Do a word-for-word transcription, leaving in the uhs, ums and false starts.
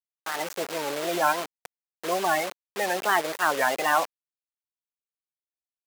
อ่านหนังสืออย่างนี้หรือยังรู้ไหมเรื่องนั้นกลายเป็นข่าวใหญ่ไปแล้ว